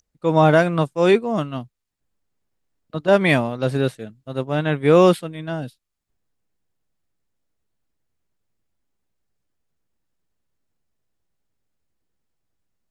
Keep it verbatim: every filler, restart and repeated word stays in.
¿Como aracnofóbico o no? No te da miedo la situación, no te pone nervioso ni nada de eso.